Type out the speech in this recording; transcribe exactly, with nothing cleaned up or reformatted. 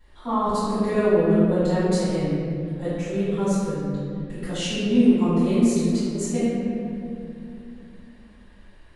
Heart of a girl woman went out to him, her dream husband, because she knew on the instant it was him.